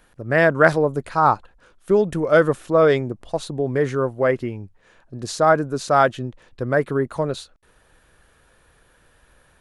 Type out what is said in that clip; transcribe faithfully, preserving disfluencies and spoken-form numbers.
The mad rattle of the cart filled to overflowing the possible measure of waiting, and decided the sergeant to make a reconnaissance.